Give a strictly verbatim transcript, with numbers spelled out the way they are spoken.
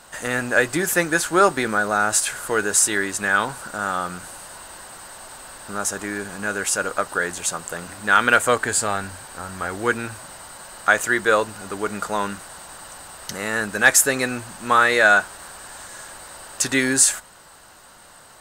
And I do think this will be my last for this series now, um, unless I do another set of upgrades or something. Now I'm going to focus on, on my wooden i three build, the wooden clone. And the next thing in my uh, to-dos